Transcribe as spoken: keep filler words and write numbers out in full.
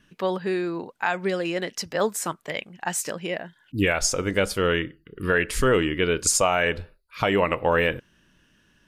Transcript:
people who are really in it to build something are still here. Yes, I think that's very, very true. You get to decide how you want to orient